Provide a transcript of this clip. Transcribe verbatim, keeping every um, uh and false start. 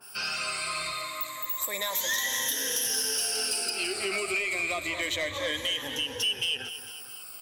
Goedenavond. U, u moet rekenen dat hij dus uit uh, negentien tien